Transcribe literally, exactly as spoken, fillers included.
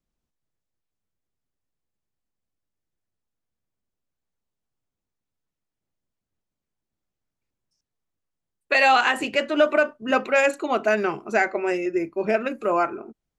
Pero así que tú lo, pro- lo pruebes como tal, no. O sea, como de, de cogerlo y probarlo.